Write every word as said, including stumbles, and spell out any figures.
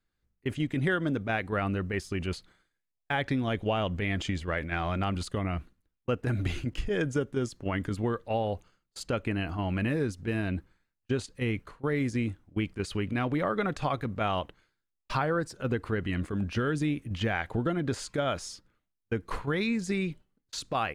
if you can hear them in the background, they're basically just acting like wild banshees right now. And I'm just going to let them be kids at this point because we're all stuck in at home. And it has been just a crazy week this week. Now, we are going to talk about Pirates of the Caribbean from Jersey Jack. We're going to discuss the crazy spike